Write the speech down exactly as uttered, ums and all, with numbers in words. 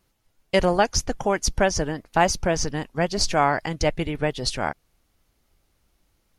It elects the court's president, vice president, registrar, and deputy registrar.